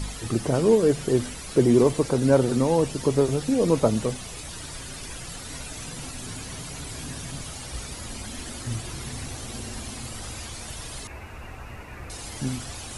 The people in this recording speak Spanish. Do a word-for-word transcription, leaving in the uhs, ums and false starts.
complicado? ¿Es, es peligroso caminar de noche, cosas así, o no tanto?